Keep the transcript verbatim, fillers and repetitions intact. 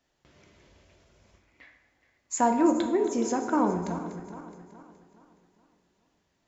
салют выйди из аккаунта